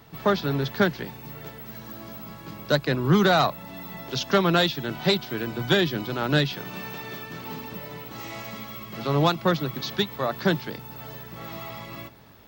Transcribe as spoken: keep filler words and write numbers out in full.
person in this country that can root out discrimination and hatred and divisions in our nation. There's only one person that can speak for our country.